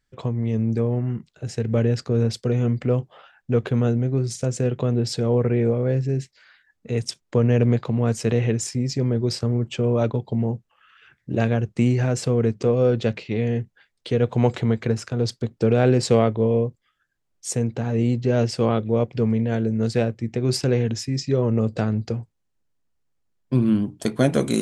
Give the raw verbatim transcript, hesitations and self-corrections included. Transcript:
Recomiendo hacer varias cosas. Por ejemplo, lo que más me gusta hacer cuando estoy aburrido a veces es ponerme como a hacer ejercicio. Me gusta mucho, hago como lagartijas sobre todo, ya que quiero como que me crezcan los pectorales o hago sentadillas o hago abdominales. No sé, ¿a ti te gusta el ejercicio o no tanto? Mm, te cuento que